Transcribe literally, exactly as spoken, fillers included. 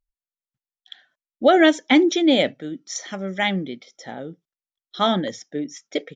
Whereas engineer boots have a rounded toe, harness boots typically